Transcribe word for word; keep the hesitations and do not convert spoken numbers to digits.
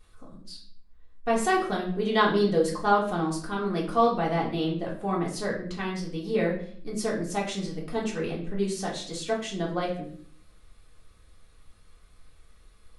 Clones. By cyclone, we do not mean those cloud funnels commonly called by that name that form at certain times of the year in certain sections of the country and produce such destruction of life and